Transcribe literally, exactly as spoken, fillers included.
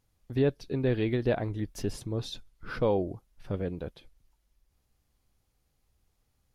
wird in der Regel der Anglizismus "Show" verwendet.